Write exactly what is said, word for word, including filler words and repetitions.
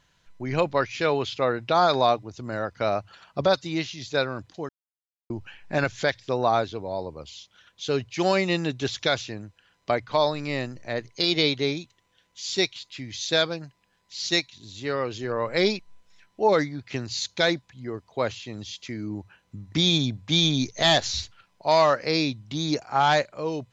We hope our show will start a dialogue with America about the issues that are important to you and affect the lives of all of us. So join in the discussion by calling in at eight eight eight, six two seven, six zero zero eight, or you can Skype your questions to B B S R A D I O